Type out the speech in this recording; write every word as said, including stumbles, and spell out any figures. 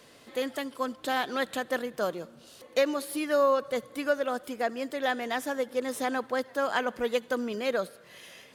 Atentan contra nuestro territorio. Hemos sido testigos de los hostigamientos y la amenaza de quienes se han opuesto a los proyectos mineros.